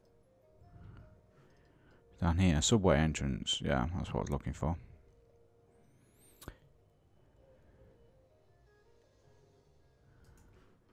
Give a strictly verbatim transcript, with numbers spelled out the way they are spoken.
Down here, subway entrance. Yeah, that's what I was looking for.